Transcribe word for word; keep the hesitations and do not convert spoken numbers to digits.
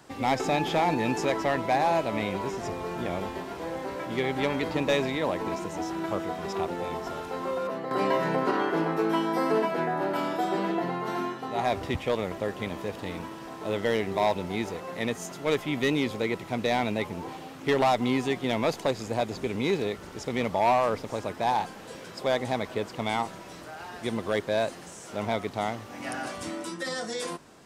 Nice sunshine, the insects aren't bad. I mean, this is, a, you know, you, you don't get ten days a year like this. This is perfect for this type of thing. So. I have two children that are thirteen and fifteen. They're very involved in music. And it's one of the few venues where they get to come down and they can hear live music. You know, most places that have this good of music, it's going to be in a bar or someplace like that. This way I can have my kids come out, give them a great bet, let them have a good time.